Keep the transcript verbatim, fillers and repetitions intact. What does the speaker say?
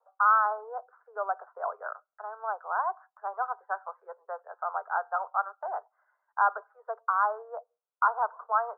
I feel like a failure. And I'm like, what? Because I know how successful she is in business. So I'm like, I don't understand. Uh, but she's like, I I have clients